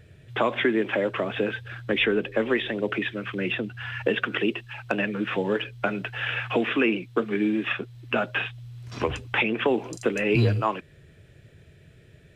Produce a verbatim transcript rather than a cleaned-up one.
talk through the entire process, make sure that every single piece of information is complete, and then move forward and hopefully remove that painful delay mm. and non